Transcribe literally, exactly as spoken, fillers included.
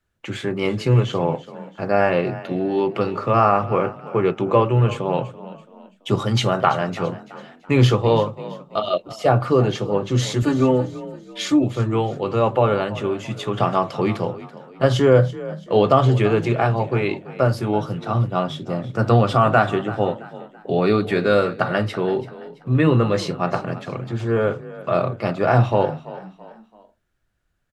就是年轻的时候，还在读本科啊，或者或者读高中的时候，就很喜欢打篮球。那个时候，呃，下课的时候就十分钟、十五分钟，我都要抱着篮球去球场上投一投。但是我当时觉得这个爱好会伴随我很长很长的时间，但等我上了大学之后，我又觉得打篮球没有那么喜欢打篮球了，就是呃，感觉爱好